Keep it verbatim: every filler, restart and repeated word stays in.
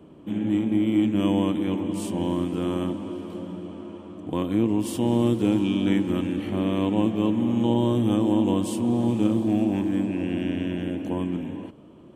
المؤمنين وإرصادا وإرصادا لمن حارب الله ورسوله من قبل